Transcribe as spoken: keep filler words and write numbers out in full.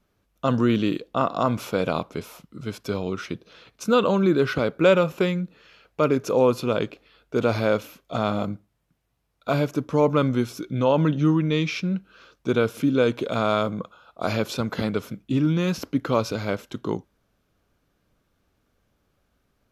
I'm really, I'm fed up with, with the whole shit. It's not only the shy bladder thing, but it's also like that I have, um, I have the problem with normal urination, that I feel like um, I have some kind of an illness because I have to go